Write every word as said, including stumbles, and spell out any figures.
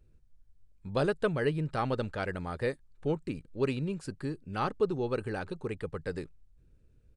பலத்த மழையின் தாமதம் காரணமாக போட்டி ஒரு இன்னிங்ஸுக்கு நாற்பது ஓவர்களாக குறைக்கப்பட்டது.